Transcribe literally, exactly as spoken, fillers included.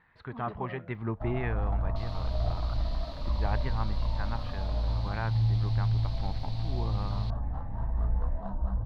Est-ce que tu as un projet de développer, euh, on va dire, euh, c'est bizarre à dire, hein, mais si ça marche, euh, voilà, de développer un peu partout en France ou... Euh...